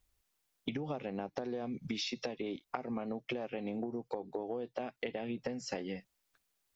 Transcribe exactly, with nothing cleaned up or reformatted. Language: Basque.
Hirugarren atalean bisitariei arma nuklearren inguruko gogoeta eragiten zaie.